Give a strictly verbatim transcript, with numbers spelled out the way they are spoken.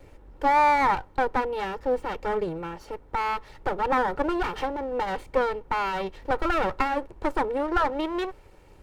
ก็เออตอนนี้คือสายเกาหลีมาใช่ปะแต่ว่าเราก็ไม่อยากให้มันแมสเกินไปเราก็เลยเอาผสมยุโรปนิด